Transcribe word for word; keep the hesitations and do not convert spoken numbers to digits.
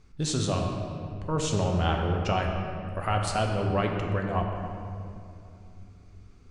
This is a personal matter which I perhaps had no right to bring up.